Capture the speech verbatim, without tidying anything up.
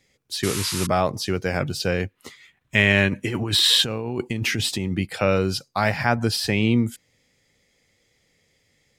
see what this is about and see what they have to say. And it was so interesting because I had the same